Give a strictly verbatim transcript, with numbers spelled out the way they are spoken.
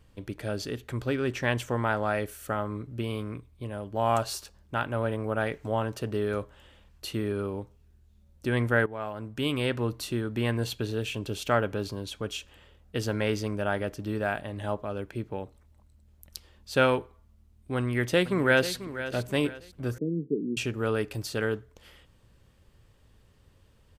because it completely transformed my life from being, you know, lost, not knowing what I wanted to do, to doing very well and being able to be in this position to start a business, which is amazing that I get to do that and help other people. So when you're taking when you're risk, taking risk, I think risk, the things that you should really consider